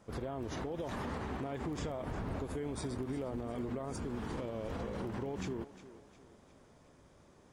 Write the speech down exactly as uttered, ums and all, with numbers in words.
Materialno škodo. Najhujša, kot vemo, se je zgodila na ljubljanskem uh, obroču.